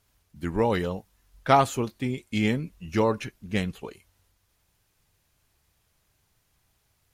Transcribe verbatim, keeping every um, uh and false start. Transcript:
The Royal, Casualty y en George Gently.